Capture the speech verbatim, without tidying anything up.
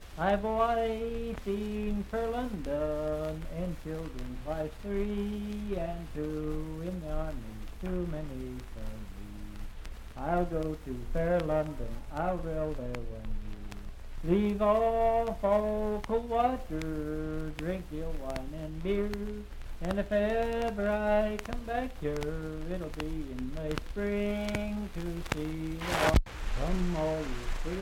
I've a wife in fair London, and children five, three, and two in the army, too many for me. I'll go to fair London, I'll rail there one year. Leave off all cold water, drink ill wine and beer. And if ever I come back here, it'll be in the spring to see the come all you